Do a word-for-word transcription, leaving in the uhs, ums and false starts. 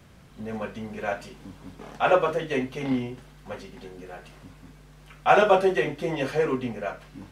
ne ma dingirati ala bata jan kenyi majigi dingirati ala bata jan kenyi khairu dingirati